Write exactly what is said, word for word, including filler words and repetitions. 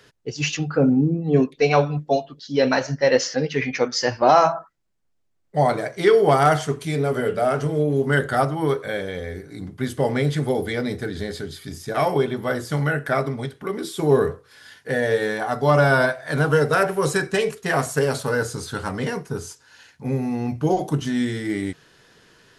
Existe um caminho? Tem algum ponto que é mais interessante a gente observar? Olha, eu acho que, na verdade, o mercado, é, principalmente envolvendo a inteligência artificial, ele vai ser um mercado muito promissor. É, agora, é, na verdade, você tem que ter acesso a essas ferramentas, um pouco de